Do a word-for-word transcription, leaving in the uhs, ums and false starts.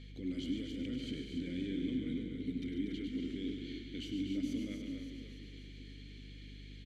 con las vías de Renfe, de ahí el nombre, ¿no? Entre vías es porque es una zona